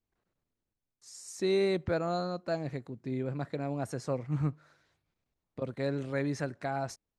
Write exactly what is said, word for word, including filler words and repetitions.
Sí, pero no, no tan ejecutivo, es más que nada un asesor, porque él revisa el caso.